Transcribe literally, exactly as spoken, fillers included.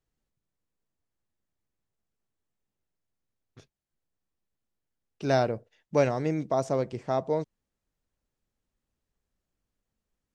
Claro. Bueno, a mí me pasaba que Japón